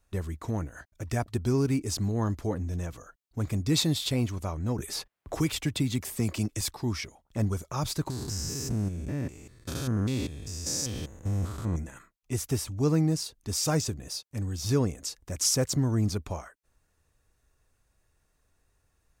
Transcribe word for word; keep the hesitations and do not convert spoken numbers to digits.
every corner, adaptability is more important than ever. When conditions change without notice, quick strategic thinking is crucial. And with obstacles, it's this willingness, decisiveness, and resilience that sets Marines apart.